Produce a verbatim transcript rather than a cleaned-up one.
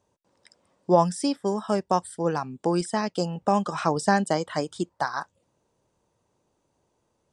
黃師傅去薄扶林貝沙徑幫個後生仔睇跌打